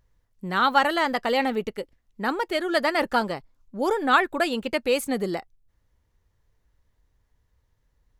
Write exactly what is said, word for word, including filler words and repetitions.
நான் வரல அந்த கல்யாண வீட்டுக்கு. நம்ம தெருவுல தான இருக்காங்க. ஒரு நாள் கூட என்கிட்ட பேசினது இல்ல.